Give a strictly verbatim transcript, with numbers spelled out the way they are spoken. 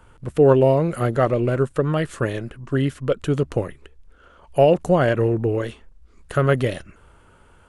Before long I got a letter from my friend, brief but to the point. "All quiet, old boy. Come again."